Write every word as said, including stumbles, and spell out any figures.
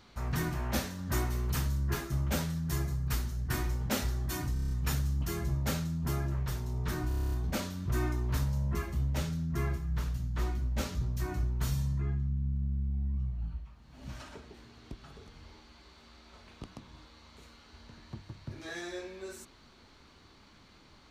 And then this